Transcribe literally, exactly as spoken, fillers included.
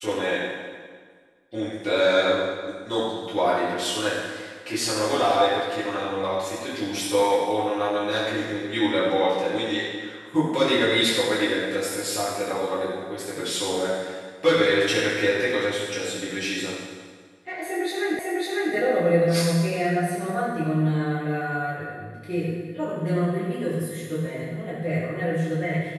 persone punt- eh, non puntuali, persone che sanno volare perché non hanno l'outfit giusto o non hanno neanche il grembiule a volte, quindi un po' ti capisco, poi diventa stressante lavorare con queste persone. Poi vederci perché a te cosa è successo di preciso? Eh, semplicemente, semplicemente loro volevano che andassimo avanti con la... che loro vedevano che il video fosse uscito bene, non è vero, non era uscito bene.